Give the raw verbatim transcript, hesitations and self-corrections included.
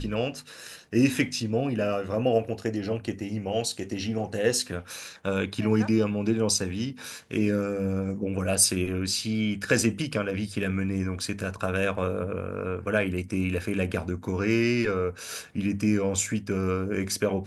pertinente. Et effectivement, il a vraiment rencontré des gens qui étaient immenses, qui étaient gigantesques, euh, qui l'ont D'accord. aidé à un moment donné dans sa vie. Et euh, bon, voilà, c'est aussi très épique, hein, la vie qu'il a menée. Donc, c'était à travers, euh, voilà, il a été, il a fait la guerre de Corée. Euh, il était ensuite euh, expert